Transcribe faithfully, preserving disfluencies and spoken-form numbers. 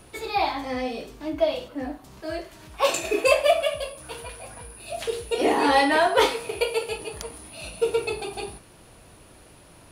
Okay. Ya, nampak.